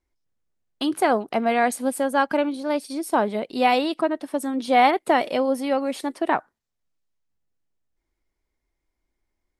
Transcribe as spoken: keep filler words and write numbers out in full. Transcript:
Então, é melhor se você usar o creme de leite de soja. E aí, quando eu tô fazendo dieta, eu uso iogurte natural.